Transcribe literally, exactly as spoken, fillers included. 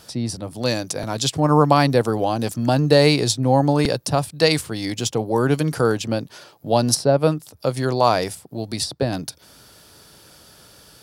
season of Lent. And I just want to remind everyone, if Monday is normally a tough day for you, just a word of encouragement, one-seventh of your life will be spent